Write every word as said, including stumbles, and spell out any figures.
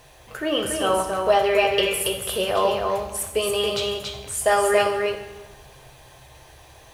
Greens, so, so whether, whether it's, it's kale, spinach, celery, celery